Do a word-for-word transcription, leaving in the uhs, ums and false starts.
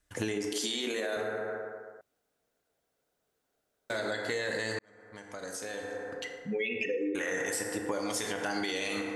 Litquila. La verdad que eh, me parece muy increíble ese tipo de música también.